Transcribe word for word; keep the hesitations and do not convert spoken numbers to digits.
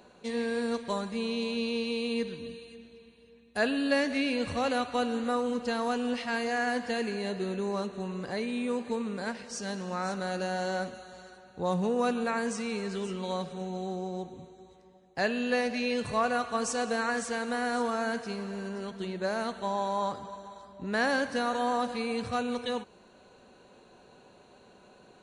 قدير الذي خلق الموت والحياة ليبلوكم أيكم أحسن عملا وهو العزيز الغفور الذي خلق سبع سماوات طباقا ما ترى في خلق